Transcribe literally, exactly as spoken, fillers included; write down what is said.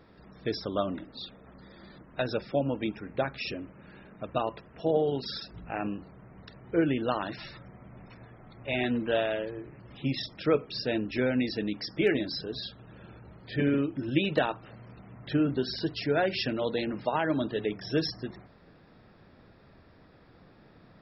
Thessalonians. As a form of introduction about Paul's um, early life and uh, his trips and journeys and experiences to lead up to the situation or the environment that existed